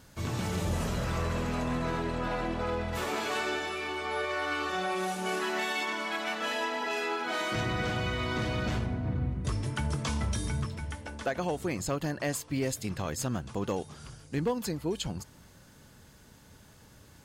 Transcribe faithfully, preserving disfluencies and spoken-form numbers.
大家好，歡迎收聽 S B S 電台新聞報道。聯邦政府從